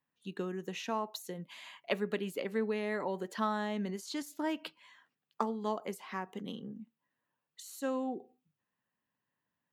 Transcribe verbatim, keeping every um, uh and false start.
you go to the shops and everybody's everywhere all the time. And it's just like a lot is happening. So